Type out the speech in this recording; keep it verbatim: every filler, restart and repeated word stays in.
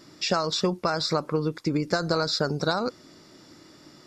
Al seu pas la productivitat de la central